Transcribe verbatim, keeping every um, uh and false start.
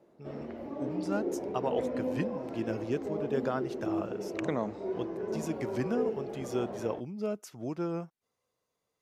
hm, Umsatz, aber auch Gewinn generiert wurde, der gar nicht da ist, ne? Genau. Und diese Gewinne und diese dieser Umsatz wurde